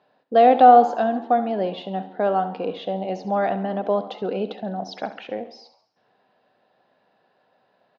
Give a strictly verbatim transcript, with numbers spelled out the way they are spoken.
Lerdahl's own formulation of prolongation is more amenable to atonal structures.